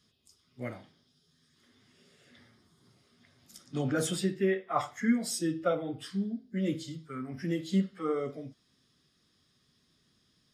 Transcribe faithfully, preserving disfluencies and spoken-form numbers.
Voilà. Donc la société Arcure, c'est avant tout une équipe. Donc une équipe euh,